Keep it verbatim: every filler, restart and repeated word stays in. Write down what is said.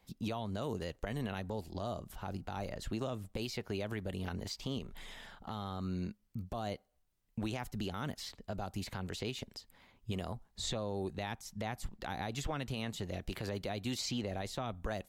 y'all know that Brendan and I both love Javi Baez. We love basically everybody on this team. Um, but we have to be honest about these conversations, you know? So that's, that's, I, I just wanted to answer that because I, I do see that. I saw Brett